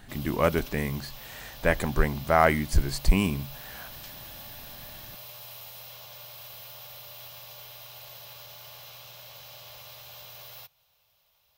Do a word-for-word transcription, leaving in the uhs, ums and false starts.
can do other things that can bring value to this team.